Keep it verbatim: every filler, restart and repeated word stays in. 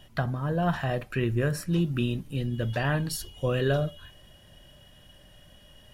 Tamala had previously been in the bands Oiler,